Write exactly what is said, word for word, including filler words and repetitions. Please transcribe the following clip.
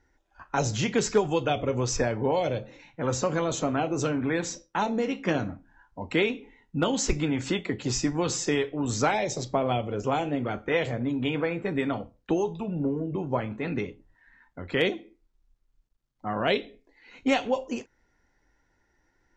As dicas que eu vou dar para você agora, elas são relacionadas ao inglês americano, ok? Não significa que se você usar essas palavras lá na Inglaterra, ninguém vai entender. Não, todo mundo vai entender, ok? All right? Yeah, well...